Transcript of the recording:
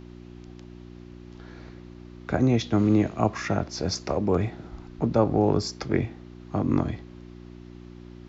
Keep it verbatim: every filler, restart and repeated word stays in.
Конечно, мне общаться с тобой удовольствие одной.